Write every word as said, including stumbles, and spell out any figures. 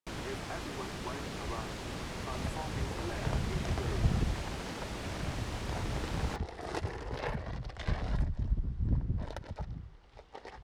if everyone went around transforming the land into gold.